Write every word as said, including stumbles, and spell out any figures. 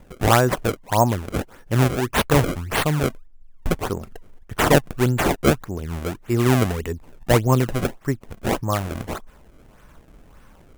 Eyes were ominous, and his expression somewhat petulant, except when sparklingly illuminated by one of his frequent smiles.